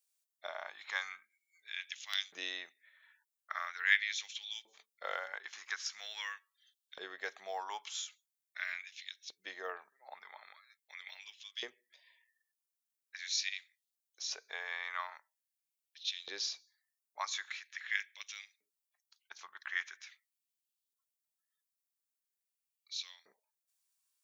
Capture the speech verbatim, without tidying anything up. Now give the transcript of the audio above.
Uh, you can uh, define the uh, the radius of the loop. Uh, if it gets smaller, you will get more loops, and if it gets bigger, only one only one loop will be. As you see, uh, you know, it changes. Once you hit the create button, it will be created. So